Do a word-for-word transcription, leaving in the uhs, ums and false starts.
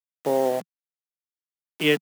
for it